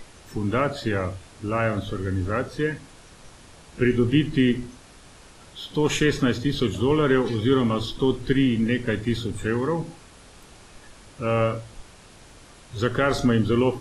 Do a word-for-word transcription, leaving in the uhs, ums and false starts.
fundacija Lions organizacije pridobiti sto šestnajst tisoč dolarjev oziroma sto tri nekaj tisoč evrov, za kar smo jim zelo